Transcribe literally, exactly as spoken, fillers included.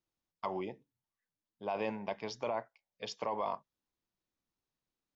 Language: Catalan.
Avui, la dent d'aquest drac es troba